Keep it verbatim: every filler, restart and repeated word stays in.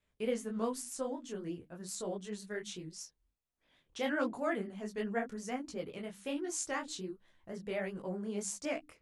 It is the most soldierly of a soldier's virtues. General Gordon has been represented in a famous statue as bearing only a stick.